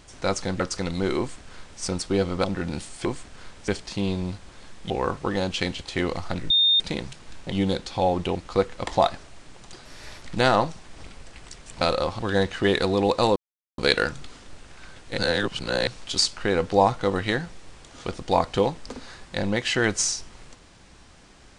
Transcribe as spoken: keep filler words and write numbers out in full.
that's going to that's going to move. Since we have about one hundred fifteen, or we're going to change it to one hundred fifteen. Unit tall, don't click apply. Now, uh, we're going to create a little elevator. And just create a block over here with the block tool, and make sure it's